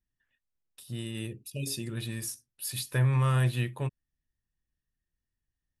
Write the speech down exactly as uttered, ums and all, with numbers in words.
que são as siglas de Sistema de Con-